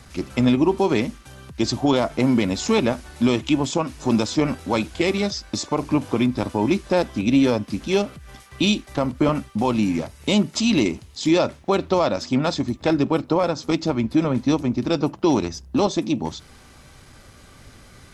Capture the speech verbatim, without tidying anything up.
Que en el grupo B, que se juega en Venezuela, los equipos son Fundación Guayquerias, Sport Club Corinthians Paulista, Tigrillo de Antiquío y Campeón Bolivia. En Chile, ciudad, Puerto Varas, Gimnasio Fiscal de Puerto Varas, fecha veintiuno, veintidós, veintitrés de octubre. Los equipos